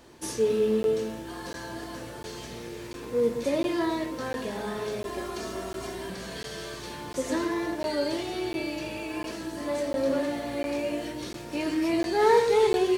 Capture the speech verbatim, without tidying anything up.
See, with daylight my guide gone, 'cause I believe in the way you give out any